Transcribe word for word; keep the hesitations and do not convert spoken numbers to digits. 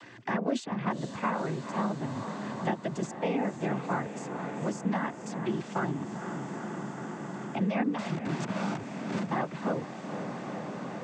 I wish I had the power to tell them that the despair of their hearts was not to be final, and their night without hope